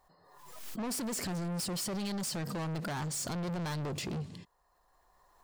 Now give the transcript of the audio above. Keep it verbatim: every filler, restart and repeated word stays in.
Most of his cousins were sitting in a circle on the grass under the mango tree.